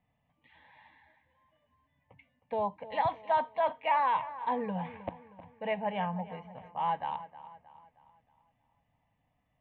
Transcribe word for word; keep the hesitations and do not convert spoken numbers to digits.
Tocca. Lo sto tocca! Allora, prepariamo questa spada.